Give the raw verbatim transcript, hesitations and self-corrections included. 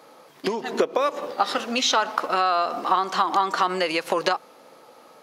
Դուք կպավ։ Ախր մի շարք անգամներ, երբ որ դա